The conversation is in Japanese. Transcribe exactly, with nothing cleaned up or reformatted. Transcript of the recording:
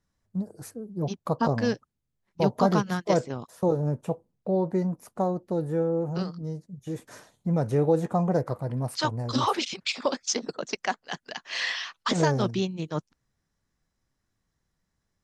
ね4一日間。泊4わかり日間なんです使え、よ。そうですね。直行便使うとじゅう、うん。にじゅう今じゅうごじかんぐらいかかりますか直ね。行便でもじゅうごじかんなんだ。朝のええ便に乗っ